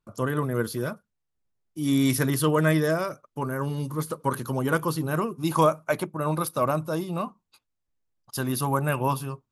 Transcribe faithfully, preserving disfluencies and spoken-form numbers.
de la universidad y se le hizo buena idea poner un restaurante, porque como yo era cocinero, dijo, "Ah, hay que poner un restaurante ahí, ¿no? Se le hizo buen negocio.